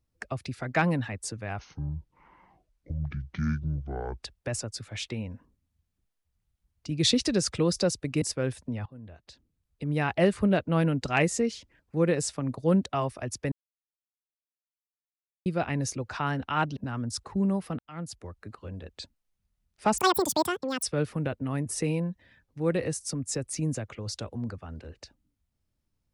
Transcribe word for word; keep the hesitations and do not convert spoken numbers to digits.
auf die Vergangenheit zu werfen, um die Gegenwart besser zu verstehen. Die Geschichte des Klosters beginnt im zwölften Jahrhundert. Im Jahr elfhundertneununddreißig wurde es von Grund auf als Benefizierer eines lokalen Adels namens Kuno von Arnsburg gegründet. Fast drei Jahrzehnte später, im Jahr zwölfhundertneunzehn, wurde es zum Zisterzienserkloster umgewandelt.